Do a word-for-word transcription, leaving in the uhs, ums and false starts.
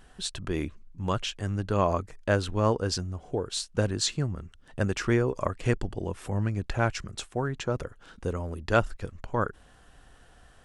to be much in the dog as well as in the horse that is human, and the trio are capable of forming attachments for each other that only death can part.